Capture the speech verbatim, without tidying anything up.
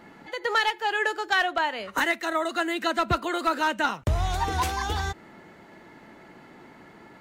तुम्हारा करोड़ों का कारोबार है। अरे करोड़ों का नहीं कहा था, पकौड़ों का कहा था।